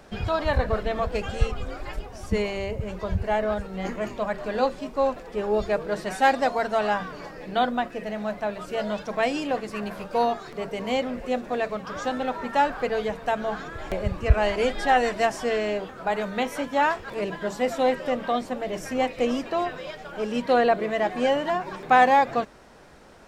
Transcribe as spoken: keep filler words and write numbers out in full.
Historia, recordemos que aquí se encontraron restos arqueológicos que hubo que procesar de acuerdo a las normas que tenemos establecidas en nuestro país, lo que significó detener un tiempo la construcción del hospital, pero ya estamos en tierra derecha desde hace varios meses ya. El proceso este entonces merecía este hito, el hito de la primera piedra, para